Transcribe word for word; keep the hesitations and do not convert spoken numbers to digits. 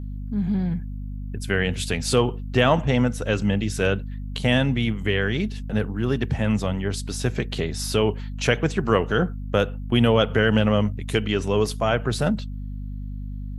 Mm-hmm. It's very interesting. So down payments, as Mindy said, can be varied, and it really depends on your specific case. So check with your broker, but we know at bare minimum, it could be as low as five percent.